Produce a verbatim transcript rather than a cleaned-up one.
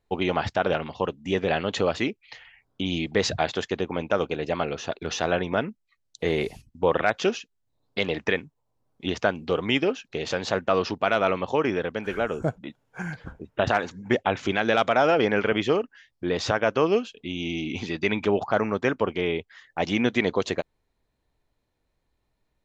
poquillo más tarde, a lo mejor diez de la noche o así, y ves a estos que te he comentado que le llaman los, los salaryman, eh, borrachos en el tren. Y están dormidos, que se han saltado su parada a lo mejor, y de repente, claro, estás al, al final de la parada, viene el revisor, les saca a todos y, y se tienen que buscar un hotel porque allí no tiene coche